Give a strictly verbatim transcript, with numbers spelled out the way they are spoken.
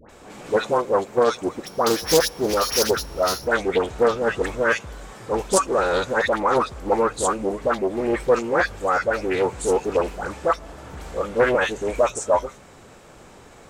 Zresztą tą kwalifikację na sobie trang bị đầu cơ hai chấm hai, công suất là hai trăm mã lực, một khoảng bốn trăm bốn mươi newton mét và trang bị hộp số tự động tám cấp. Còn bên này thì chúng ta sẽ có